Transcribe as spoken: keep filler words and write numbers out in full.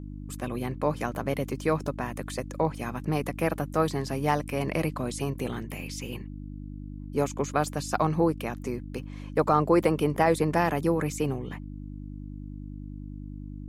Keskustelujen pohjalta vedetyt johtopäätökset ohjaavat meitä kerta toisensa jälkeen erikoisiin tilanteisiin. Joskus vastassa on huikea tyyppi, joka on kuitenkin täysin väärä juuri sinulle.